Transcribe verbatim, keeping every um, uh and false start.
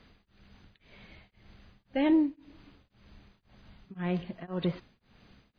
Then my eldest